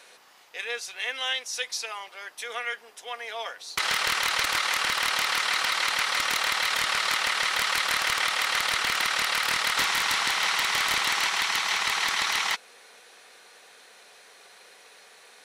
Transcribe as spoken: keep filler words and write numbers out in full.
It is an inline six-cylinder, two hundred twenty horse.